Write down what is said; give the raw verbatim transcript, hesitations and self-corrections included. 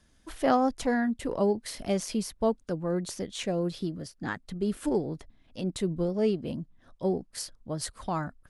Phil turned to Oakes as he spoke the words that showed he was not to be fooled into believing Oakes was Clark.